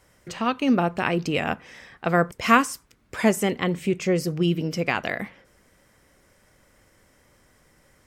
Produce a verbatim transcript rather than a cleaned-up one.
We're talking about the idea of our past, present, and futures weaving together.